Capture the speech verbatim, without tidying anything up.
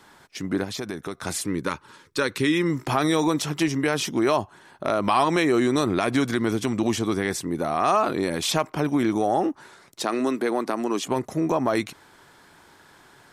준비를 하셔야 될 것 같습니다. 자, 개인 방역은 철저히 준비하시고요. 아, 마음의 여유는 라디오 들으면서 좀 놓으셔도 되겠습니다. 예, 샵 팔구일공, 장문 백 원, 단문 오십 원, 콩과 마이크.